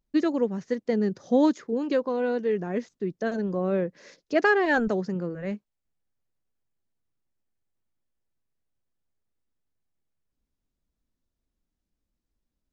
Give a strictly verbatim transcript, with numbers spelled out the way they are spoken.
장기적으로 봤을 때는 더 좋은 결과를 낳을 수도 있다는 걸 깨달아야 한다고 생각을 해.